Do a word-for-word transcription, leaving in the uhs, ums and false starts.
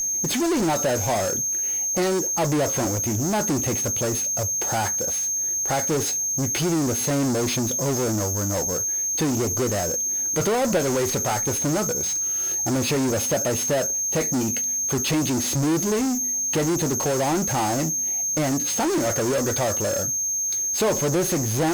It's really not that hard. And I'll be upfront with you, nothing takes the place of practice. Practice repeating the same motions over and over and over until you get good at it. But there are better ways to practice than others. I'm going to show you a step-by-step technique for changing smoothly, getting to the chord on time, and sounding like a real guitar player. So for this example,